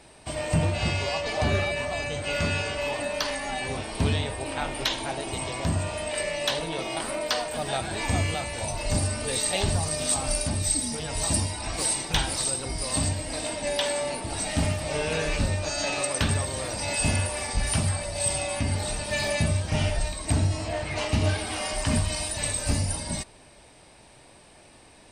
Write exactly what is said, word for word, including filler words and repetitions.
Boleh bukan bukan ada jadi orang有大放了没放了过，对，开放的话，不要放，不然这种说，呃，这个我知道过。